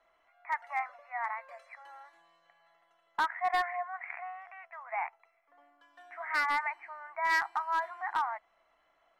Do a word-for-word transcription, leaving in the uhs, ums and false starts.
تا بیایم زیارتتون. آخه راهمون خیلی دوره. تو حرمتون دارم آروم آروم